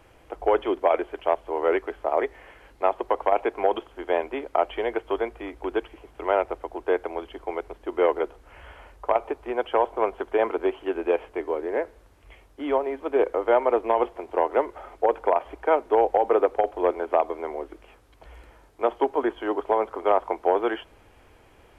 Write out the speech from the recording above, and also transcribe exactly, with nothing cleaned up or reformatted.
Takođe u dvadeset časova u velikoj sali nastupa kvartet Modus Vivendi, a čine ga studenti gudačkih instrumenta Fakulteta muzičkih umetnosti u Beogradu. Kvartet je inače osnovan septembra dve hiljade desete. godine i oni izvode veoma raznovrstan program od klasika do obrada popularne zabavne muzike. Nastupali su u Jugoslovenskom dramskom pozorištu,